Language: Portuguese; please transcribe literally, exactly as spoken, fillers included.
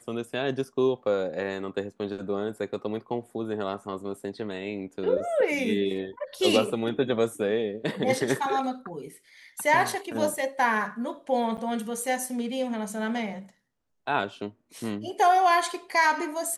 falando assim, ah, desculpa é, não ter respondido antes, é que eu tô muito confusa em relação aos meus sentimentos. Ui, e aqui. Eu gosto muito de você. Deixa eu te falar uma coisa. Você acha que você tá no ponto onde você assumiria um relacionamento? Acho. Hum. Então eu acho que cabe você